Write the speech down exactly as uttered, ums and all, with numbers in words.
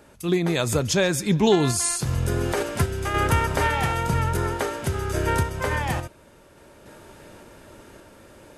Linija za džez i bluz.